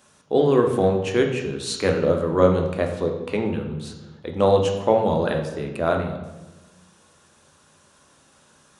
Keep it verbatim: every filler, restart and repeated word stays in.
All the Reformed churches scattered over Roman Catholic kingdoms acknowledged Cromwell as their guardian.